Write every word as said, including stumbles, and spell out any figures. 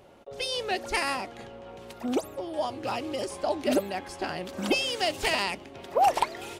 Beam attack. Oh, I'm, I missed. I'll get him next time. Beam attack.